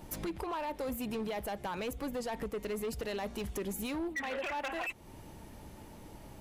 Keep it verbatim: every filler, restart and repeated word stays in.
Spui cum arată o zi din viața ta. Mi-ai spus deja că te trezești relativ târziu. Mai departe?